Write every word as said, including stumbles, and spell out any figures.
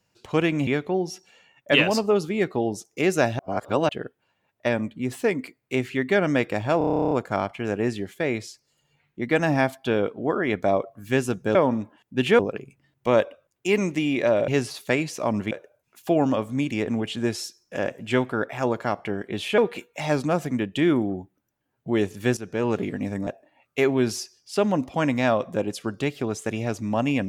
putting vehicles, and yes. one of those vehicles is a helicopter. And you think, if you're going to make a helicopter that is your face, you're going to have to worry about visibility, the agility. But in the uh, his face on v- form of media in which this uh, Joker helicopter is shown, has nothing to do with visibility or anything like that. It was someone pointing out that it's ridiculous that he has money and